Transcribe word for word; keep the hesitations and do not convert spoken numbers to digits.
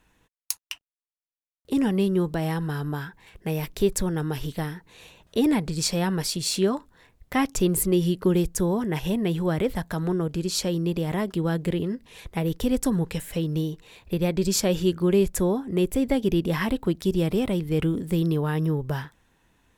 Ĩno nĩ nyũmba ya mama na yakĩtwo na mahiga. Ĩna ndirica ya macicio, curtains nĩ ihingũrĩtwo na hena ihũa rĩthaka mũno ndirica-inĩ rĩa rangi wa green na rĩkĩrĩtwo mũkebe-inĩ. Rĩrĩa ndirica ihingũrĩtwo nĩ ĩteithagĩrĩria harĩ kũingĩria rĩera itheru thĩinĩ wa nyũmba.